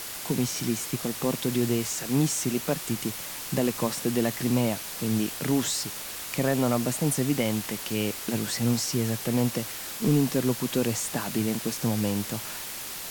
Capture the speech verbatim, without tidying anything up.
con missilistico al porto di Odessa, missili partiti dalle coste della Crimea, quindi russi, che rendono abbastanza evidente che la Russia non sia esattamente un interlocutore stabile in questo momento.